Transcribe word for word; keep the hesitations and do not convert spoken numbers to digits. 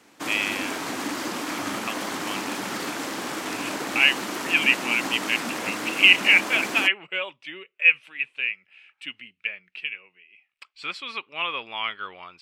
and uh, help fund it. I really want to be Ben Kenobi. I will do everything to be Ben Kenobi. So this was one of the longer ones.